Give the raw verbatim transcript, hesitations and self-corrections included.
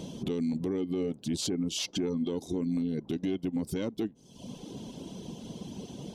τον πρόεδρο της Ένωσης Ξενοδόχων, τον κύριο Τιμοθεάτο.